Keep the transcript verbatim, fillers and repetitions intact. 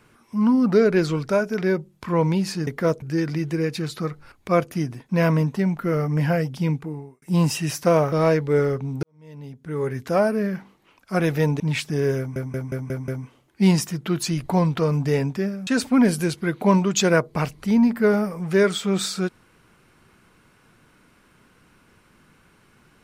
nu dă rezultatele promise de liderii acestor partide. Ne amintim că Mihai Gimpu insista să aibă domenii prioritare, are vende niște instituții contundente. Ce spuneți despre conducerea partinică versus